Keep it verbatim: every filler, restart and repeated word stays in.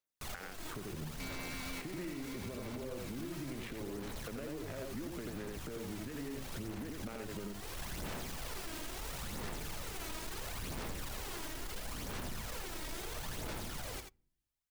Q B E is one of the world's leading insurers, and they will help your business build resilience through risk management.